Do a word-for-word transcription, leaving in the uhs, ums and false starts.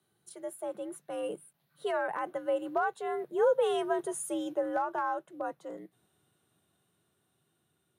to the settings page. Here at the very bottom, you'll be able to see the logout button.